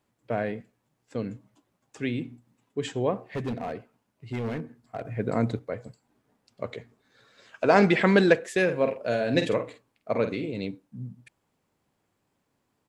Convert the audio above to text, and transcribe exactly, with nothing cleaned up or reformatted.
بايثون ثلاثة وش هو hidden eye هي وين هذا hidden eye دوت بايثون. اوكي الان بيحمل لك سيرفر نجرك الردي يعني